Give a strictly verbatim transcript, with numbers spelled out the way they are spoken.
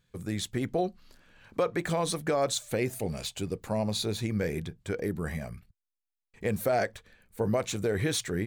of these people, but because of God's faithfulness to the promises He made to Abraham. In fact, for much of their history,